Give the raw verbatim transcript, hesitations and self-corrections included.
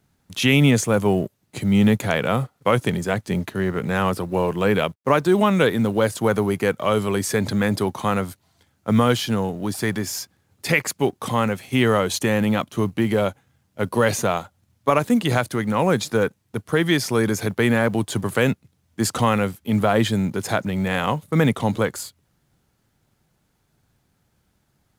genius level communicator, both in his acting career but now as a world leader. But I do wonder in the West whether we get overly sentimental, kind of emotional. We see this textbook kind of hero standing up to a bigger aggressor. But I think you have to acknowledge that the previous leaders had been able to prevent this kind of invasion that's happening now for many complex